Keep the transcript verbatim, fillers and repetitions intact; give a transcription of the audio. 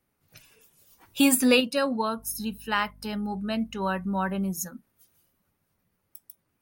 His later works reflect a movement toward modernism.